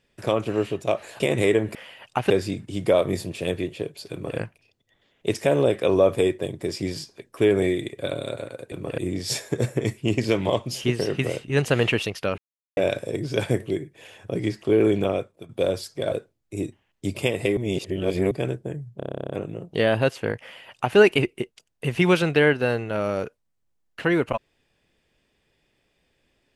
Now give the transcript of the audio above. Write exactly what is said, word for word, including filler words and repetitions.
Controversial talk. Can't hate him I feel because he he got me some championships and yeah, like it's kind of like a love-hate thing because he's clearly uh in my, yeah. he's he's a He's monster, he's but he's done some interesting stuff. yeah, exactly. Like he's clearly not the best guy. He you can't hate me if you know you know kind of thing. Uh, I don't know. Yeah, that's fair. I feel like if if he wasn't there, then uh Curry would probably